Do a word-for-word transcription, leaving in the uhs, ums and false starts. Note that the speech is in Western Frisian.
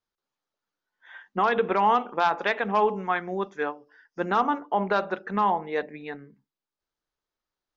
Nei de brân waard rekken holden mei moardwil, benammen omdat der knallen heard wienen.